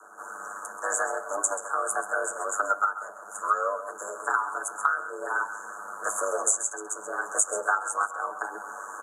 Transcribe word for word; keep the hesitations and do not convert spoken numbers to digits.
There's a intake hose that goes in from the bucket through a gate valve that's part of the, uh, the feeding system to the, this gate valve is left open.